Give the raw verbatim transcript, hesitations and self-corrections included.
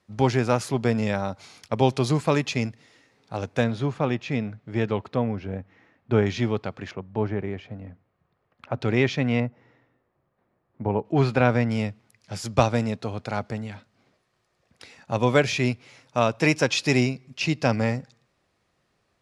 Božie zasľúbenie a, a bol to zúfalý čin, ale ten zúfalý čin viedol k tomu, že do jej života prišlo Božie riešenie. A to riešenie bolo uzdravenie a zbavenie toho trápenia. A vo verši tridsaťštyri čítame